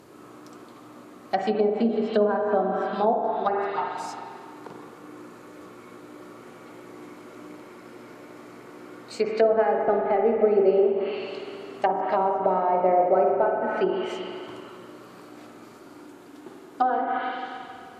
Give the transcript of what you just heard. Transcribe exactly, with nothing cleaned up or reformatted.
As you can see, she still has some small white spots. She still has some heavy breathing that's caused by their white spot disease. But